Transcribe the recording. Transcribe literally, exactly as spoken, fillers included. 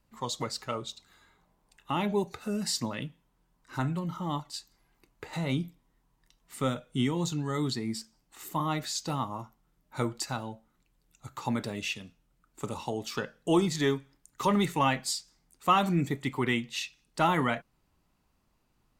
across West Coast. I will personally, hand on heart, pay for yours and Rosie's five-star hotel accommodation for the whole trip. All you need to do, economy flights, five hundred fifty quid each, direct.